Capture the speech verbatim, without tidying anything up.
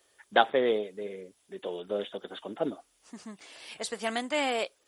da fe de, de, de todo, todo esto que estás contando. Especialmente